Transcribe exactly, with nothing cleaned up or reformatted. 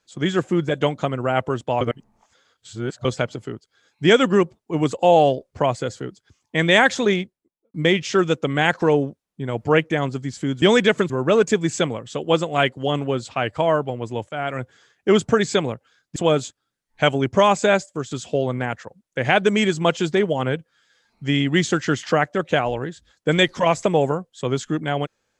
So these are foods that don't come in wrappers, bottles, so those types of foods. The other group, it was all processed foods. And they actually made sure that the macro, you know, breakdowns of these foods, the only difference were relatively similar. So it wasn't like one was high carb, one was low fat, or it was pretty similar. This was heavily processed versus whole and natural. They had the meat as much as they wanted. The researchers tracked their calories. Then they crossed them over. So this group now went